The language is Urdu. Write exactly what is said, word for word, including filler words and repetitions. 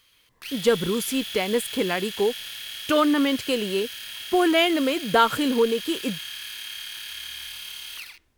جب روسی ٹینس کھلاڑی کو ٹورنامنٹ کے لیے پولینڈ میں داخل ہونے کی